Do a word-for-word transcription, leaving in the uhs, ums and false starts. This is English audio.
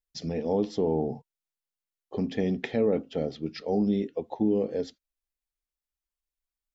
This may also contain characters which only occur as